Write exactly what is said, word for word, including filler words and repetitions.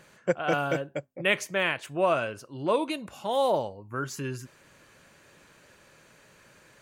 Uh, next match was Logan Paul versus